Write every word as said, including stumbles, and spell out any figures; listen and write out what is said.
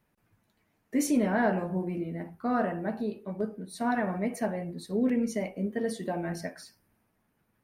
Tõsine ajaloohuviline Kaarel Mägi on võtnud Saaremaa metsavendluse uurimise endale südameasjaks.